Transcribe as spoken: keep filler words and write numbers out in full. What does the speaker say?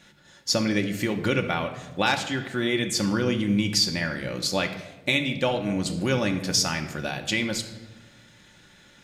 somebody that you feel good about. Last year created some really unique scenarios. Like Andy Dalton was willing to sign for that. Jameis